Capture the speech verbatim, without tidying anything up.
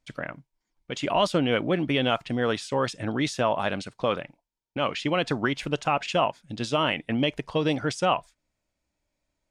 Instagram. But she also knew it wouldn't be enough to merely source and resell items of clothing. No, she wanted to reach for the top shelf and design and make the clothing herself.